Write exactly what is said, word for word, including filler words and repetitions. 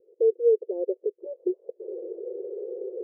Go to a cloud of witnesses.